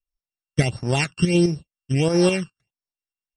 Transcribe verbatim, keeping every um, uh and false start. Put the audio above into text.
Dothraki warrior.